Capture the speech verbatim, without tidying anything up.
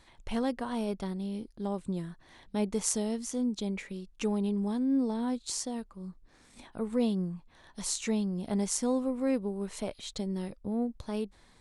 Pelagaya Danilovna made the serfs and gentry join in one large circle. A ring, a string, and a silver ruble were fetched, and they all played.